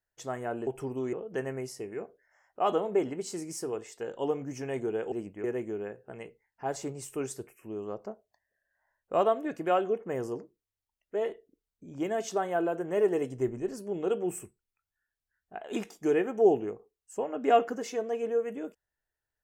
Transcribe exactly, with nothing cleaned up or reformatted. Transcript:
açılan yerlere oturduğu yer, denemeyi seviyor. Adamın belli bir çizgisi var işte. Alım gücüne göre oraya gidiyor, yere göre. Hani her şeyin historisi de tutuluyor zaten. Ve adam diyor ki bir algoritma yazalım ve yeni açılan yerlerde nerelere gidebiliriz bunları bulsun. Yani ilk görevi bu oluyor. Sonra bir arkadaşı yanına geliyor ve diyor ki